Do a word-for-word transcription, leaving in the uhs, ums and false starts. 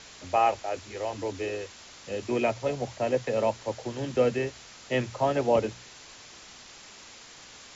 برق از ایران رو به دولت‌های مختلف عراق تا کنون داده، امکان وارد